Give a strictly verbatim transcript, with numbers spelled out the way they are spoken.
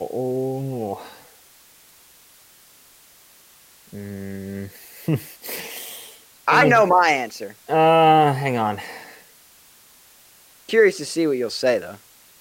Oh. Mm. I know my answer. Uh, hang on. Curious to see what you'll say, though.